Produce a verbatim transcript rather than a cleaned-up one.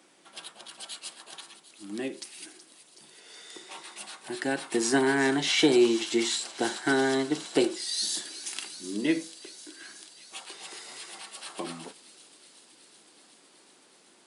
Nope. I got designer shades just behind the face. Nope.